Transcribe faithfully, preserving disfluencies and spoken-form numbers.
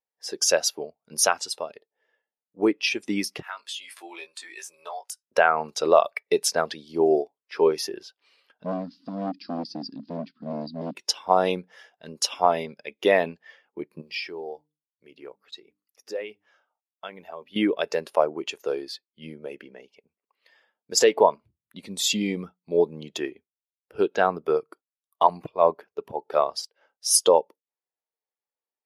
successful, and satisfied. Which of these camps you fall into is not down to luck. It's down to your choices. There are five choices adventurepreneurs make time and time again which ensure mediocrity. Today, I'm going to help you identify which of those you may be making. Mistake one, you consume more than you do. Put down the book, unplug the podcast, stop